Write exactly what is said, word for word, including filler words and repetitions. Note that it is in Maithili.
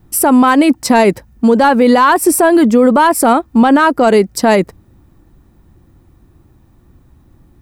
सम्मानित छथि, मुदा विलास संग जुड़बासँ मना करैत छथि।